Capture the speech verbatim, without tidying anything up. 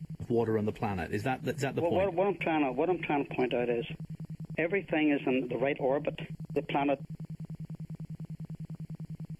water on the planet. Is that is that the well, point? What, what I'm trying to what I'm trying to point out is everything is in the right orbit. The planet